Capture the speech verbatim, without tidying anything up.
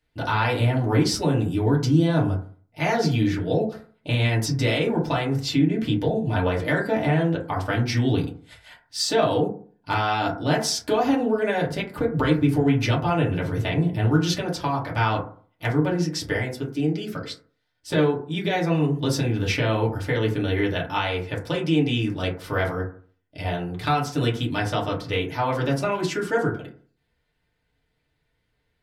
I am Raceland, your D M, as usual, and today we're playing with two new people, my wife Erica and our friend Julie. So, uh, let's go ahead and we're going to take a quick break before we jump on into everything, and we're just going to talk about everybody's experience with D and D first. So, you guys on listening to the show are fairly familiar that I have played D and D like forever and constantly keep myself up to date. However, that's not always true for everybody.